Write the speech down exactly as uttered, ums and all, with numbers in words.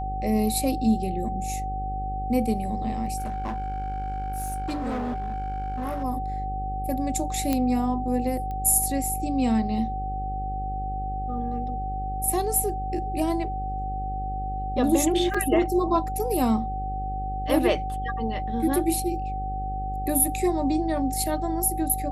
e, şey iyi geliyormuş. Ne deniyor ona ya işte? Bilmiyorum. Valla kendime çok şeyim ya. Böyle stresliyim yani. Anladım. Sen nasıl yani Ya benim buluştuğumuzda şöyle, suratıma baktın ya. Böyle evet yani hı kötü hı. bir şey gözüküyor mu bilmiyorum. Dışarıdan nasıl gözüküyor?